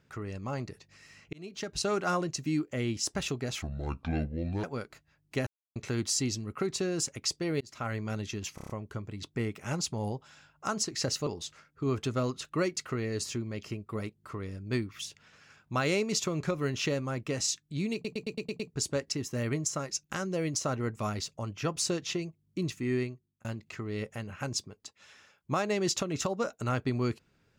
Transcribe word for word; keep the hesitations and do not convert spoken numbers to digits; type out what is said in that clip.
career-minded. In each episode, I'll interview a special guest from my global network. Guests include seasoned recruiters, experienced hiring managers from companies big and small, and successful who have developed great careers through making great career moves. My aim is to uncover and share my guests' unique perspectives, their insights, and their insider advice on job searching, interviewing, and career enhancement. My name is Tony Talbot, and I've been working